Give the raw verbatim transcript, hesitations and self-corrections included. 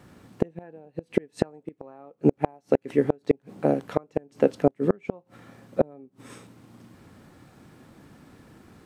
They've had a history of selling people out in the past, like if you're hosting uh, content that's controversial. Um,